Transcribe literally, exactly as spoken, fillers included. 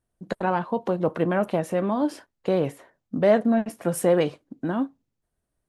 trabajo, pues lo primero que hacemos, ¿qué es? Ver nuestro C V, ¿no?